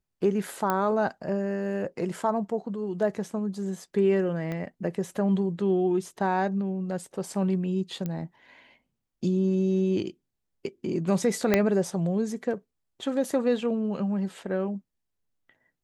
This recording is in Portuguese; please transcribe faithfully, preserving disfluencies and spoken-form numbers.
ele fala, eh, ele fala um pouco do- da questão do desespero, né? Da questão do, do estar no- na situação limite, né? E, e não sei se tu lembra dessa música. Deixa eu ver se eu vejo um, um refrão.